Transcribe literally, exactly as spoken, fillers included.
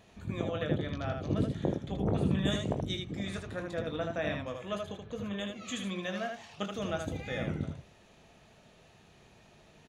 Olyapyapmiz to'qqiz million ikki yuz qanchadirlar tayam bor. Xullas to'qqiz million uch yuz mingdan bir tonnasi to'xtayapti.